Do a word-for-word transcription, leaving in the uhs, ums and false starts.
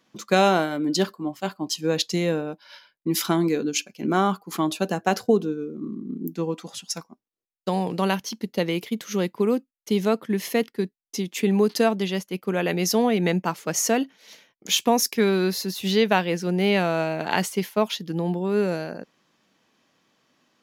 En tout cas, euh, me dire comment faire quand il veut acheter euh, une fringue de je sais pas quelle marque. Enfin, tu vois, t'as pas trop de, de retour sur ça, quoi. Dans, dans l'article que tu avais écrit, Toujours écolo, tu évoques le fait que tu es le moteur des gestes écolos à la maison et même parfois seul. Je pense que ce sujet va résonner euh, assez fort chez de nombreux... Euh...